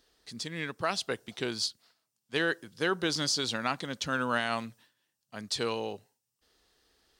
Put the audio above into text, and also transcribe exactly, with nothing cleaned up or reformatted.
continuing to prospect because their their businesses are not going to turn around until